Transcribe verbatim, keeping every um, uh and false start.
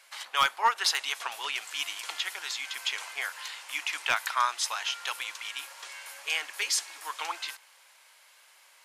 Now, I borrowed this idea from William Beatty. You can check out his YouTube channel here, youtube dot com slash W Beatty. And basically, we're going to